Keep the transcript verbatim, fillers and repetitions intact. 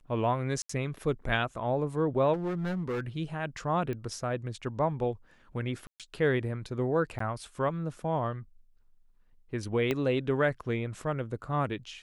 Along this same footpath Oliver well remembered he had trotted beside Mister Bumble when he first carried him to the workhouse from the farm. His way lay directly in front of the cottage,